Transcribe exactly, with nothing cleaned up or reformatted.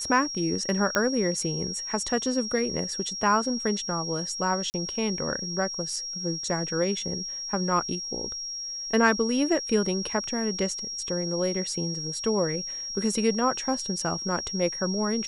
Matthews, in her earlier scenes, has touches of greatness which a thousand French novelists lavishing candor and reckless of exaggeration have not equaled. And I believe that Fielding kept her at a distance during the later scenes of the story because he could not trust himself not to make her more interesting